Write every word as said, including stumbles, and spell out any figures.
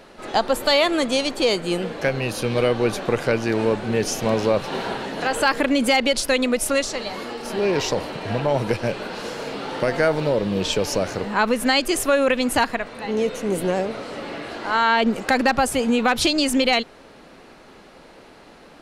А постоянно девять и один. Комиссию на работе проходил вот месяц назад. Про сахарный диабет что-нибудь слышали? Слышал, много. Пока в норме еще сахар. А вы знаете свой уровень сахара? Нет, не знаю. А когда последний вообще не измеряли?